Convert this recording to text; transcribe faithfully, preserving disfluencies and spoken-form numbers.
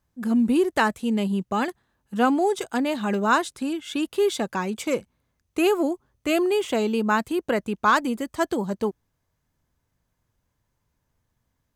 ગંભીરતાથી નહિ પણ રમૂજ અને હળવાશથી શીખી શકાય છે, તેવું તેમની શૈલીમાંથી પ્રતિપાદિત થતું હતું.